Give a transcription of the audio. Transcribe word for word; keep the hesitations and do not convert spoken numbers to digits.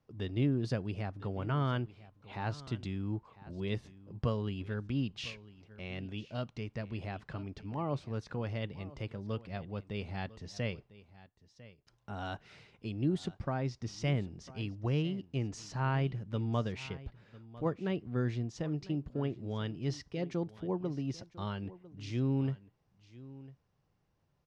the news that we have going on has to do with Believer Beach and the update that we have coming tomorrow. So let's go ahead and take a look at what they had to say. Uh, a new surprise descends, a way inside the mothership. Fortnite version seventeen point one is scheduled for release on June